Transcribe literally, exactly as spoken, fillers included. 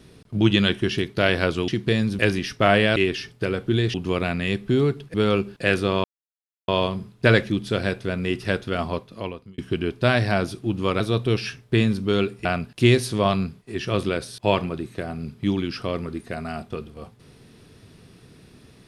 Bugyi nagyközség tájházási pénz, ez is pálya és település udvarán épült. Ebből ez a, a Teleki utca hetvennégy hetvenhat alatt működő tájház udvarázatos pénzből kész van, és az lesz harmadikán, július harmadikán átadva.